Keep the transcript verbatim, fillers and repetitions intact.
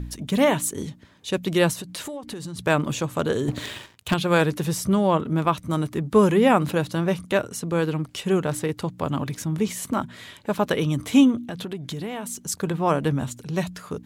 gräs i. Köpte gräs för tvåtusen spänn och tjoffade i. Kanske var jag lite för snål med vattnandet i början, för efter en vecka så började de krulla sig i topparna och liksom vissna. Jag fattar ingenting. Jag trodde gräs skulle vara det mest lättskött.